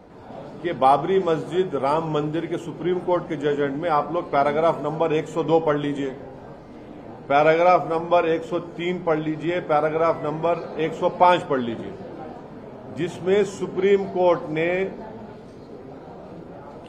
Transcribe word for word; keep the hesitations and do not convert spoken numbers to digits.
कि बाबरी मस्जिद राम मंदिर के सुप्रीम कोर्ट के जजमेंट में आप लोग पैराग्राफ नंबर एक सौ दो पढ़ लीजिए, पैराग्राफ नंबर एक सौ तीन पढ़ लीजिए, पैराग्राफ नंबर एक सौ पाँच पढ़ लीजिए, जिसमें सुप्रीम कोर्ट ने